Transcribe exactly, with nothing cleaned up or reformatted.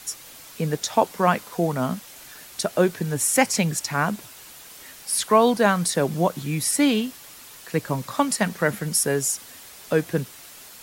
in the top right corner to open the Settings tab, scroll down to What You See, click on Content Preferences, open